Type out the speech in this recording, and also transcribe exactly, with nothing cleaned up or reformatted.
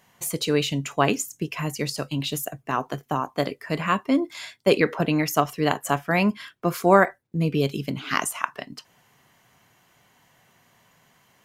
situation twice because you're so anxious about the thought that it could happen, that you're putting yourself through that suffering before maybe it even has happened.